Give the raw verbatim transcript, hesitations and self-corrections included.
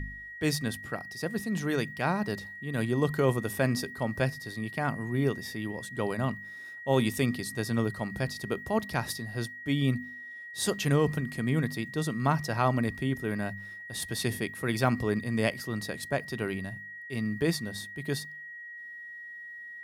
business practice, everything's really guarded. You know, you look over the fence at competitors and you can't really see what's going on. All you think is there's another competitor. But podcasting has been such an open community. It doesn't matter how many people are in a, a specific, for example, in, in the excellence expected arena in business, because